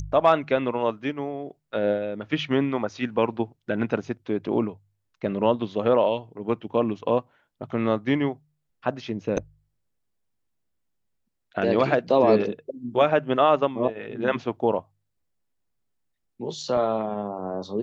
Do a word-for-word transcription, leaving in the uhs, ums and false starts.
طبعا كان رونالدينو آه مفيش منه مثيل برضه، لان انت نسيت تقوله. كان رونالدو الظاهره، اه روبرتو كارلوس، اه لكن رونالدينيو محدش ينساه. ده يعني اكيد واحد طبعا. آه واحد من اعظم آه، اللي لمسوا الكوره. بص يا صديقي،